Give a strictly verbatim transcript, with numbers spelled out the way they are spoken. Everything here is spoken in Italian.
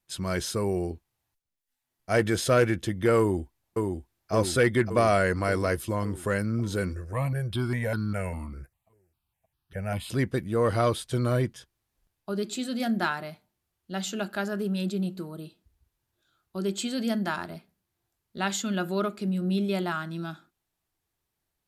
It's my soul. I decided to go. Oh, I'll say goodbye, my lifelong friends, and run into the unknown. Can I sleep at your house tonight? Ho deciso di andare. Lascio la casa dei miei genitori. Ho deciso di andare. Lascio un lavoro che mi umilia l'anima.